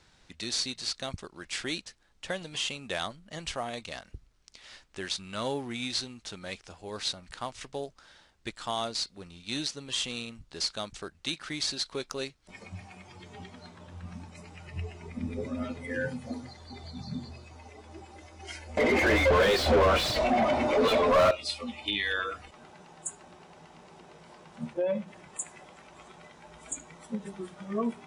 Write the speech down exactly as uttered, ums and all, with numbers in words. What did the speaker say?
You do see discomfort, retreat, turn the machine down, and try again. There's no reason to make the horse uncomfortable, because when you use the machine, discomfort decreases quickly. Around here. Pretty racehorse. Little runs from here. Okay.